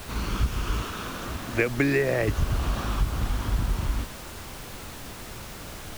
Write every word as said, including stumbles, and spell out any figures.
Да блять.